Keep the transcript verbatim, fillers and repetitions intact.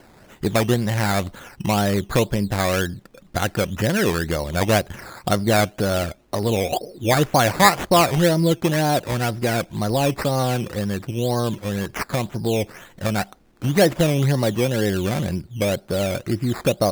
if I didn't have my propane-powered backup generator going. I got, I've got uh, a little Wi-Fi hotspot here I'm looking at, and I've got my lights on, and it's warm, and it's comfortable, and I, you guys can't even hear my generator running, but uh, if you step out